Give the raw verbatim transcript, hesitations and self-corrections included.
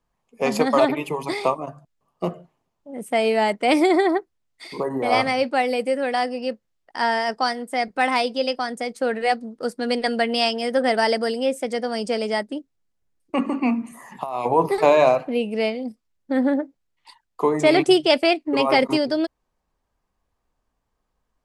ऐसे पढ़ के छोड़ सकता हूँ मैं। सही बात है। वही चला, यार। मैं भी पढ़ लेती हूँ थोड़ा, क्योंकि कॉन्सेप्ट पढ़ाई के लिए कॉन्सेप्ट छोड़ रहे हैं, अब उसमें भी नंबर नहीं आएंगे तो घर वाले बोलेंगे, इससे अच्छा तो वहीं चले जाती। हाँ वो तो है यार। रिग्रेट। कोई चलो नहीं, ठीक है, फिर मैं शुरुआत करती हूँ, करूँ। तुम